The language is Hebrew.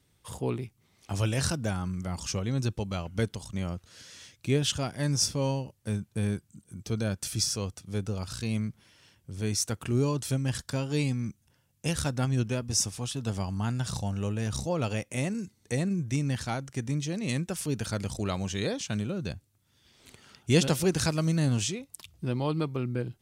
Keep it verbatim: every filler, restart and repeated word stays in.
חולי. אבל איך אדם, ואנחנו שואלים את זה פה בהרבה תוכניות, כי יש לך אין ספור, אתה יודע, תפיסות ודרכים והסתכלויות ומחקרים, איך אדם יודע בסופו של דבר מה נכון לו לאכול? הרי אין, אין דין אחד כדין שני, אין תפריט אחד לכולם, או שיש? אני לא יודע. יש תפריט אחד למין האנושי? זה מאוד מבלבל.